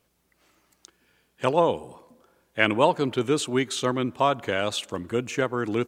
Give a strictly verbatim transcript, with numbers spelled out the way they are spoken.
Hello, and welcome to this week's sermon podcast from Good Shepherd Lutheran